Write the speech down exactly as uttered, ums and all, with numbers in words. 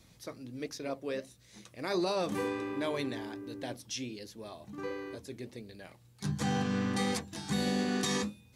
something to mix it up with. And I love knowing that, that that's G as well. That's a good thing to know.